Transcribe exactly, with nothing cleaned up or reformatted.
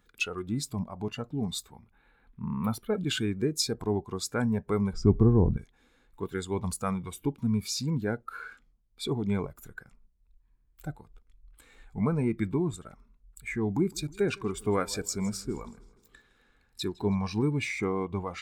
чародійством або чаклунством. Насправді ж йдеться про використання певних сил природи, котрі згодом стануть доступними всім, як сьогодні електрика. Так от, у мене є підозра, що убивця теж користувався цими силами. Цілком можливо, що до вашої